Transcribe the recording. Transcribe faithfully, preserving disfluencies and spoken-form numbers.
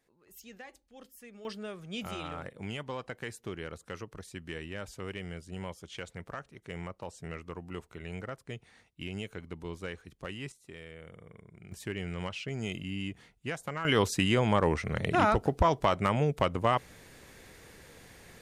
съедать порции можно в неделю. А, у меня была такая история, расскажу про себя. Я в свое время занимался частной практикой, мотался между Рублевкой и Ленинградской, и некогда было заехать поесть, все время на машине, и я останавливался и ел мороженое. Так. И покупал по одному, по два.